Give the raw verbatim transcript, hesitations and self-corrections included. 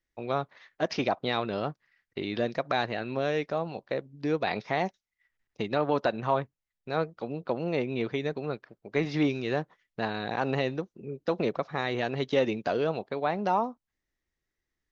không có, ít khi gặp nhau nữa. Thì lên cấp ba thì anh mới có một cái đứa bạn khác, thì nó vô tình thôi, nó cũng cũng nhiều nhiều khi nó cũng là một cái duyên vậy đó. Là anh hay lúc tốt nghiệp cấp hai thì anh hay chơi điện tử ở một cái quán đó.